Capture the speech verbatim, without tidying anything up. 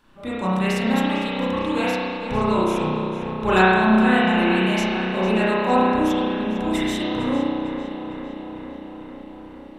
Con tres semanas no equipo portugués por dous un. Pola contra, en Levinés, o Vila do Corpus, impúxose por un